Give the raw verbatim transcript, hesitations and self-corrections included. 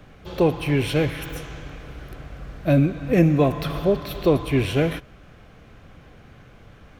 tot je zegt en in wat God tot je zegt,